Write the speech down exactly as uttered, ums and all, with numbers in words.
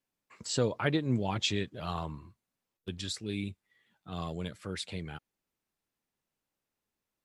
So I didn't watch it um religiously uh when it first came out.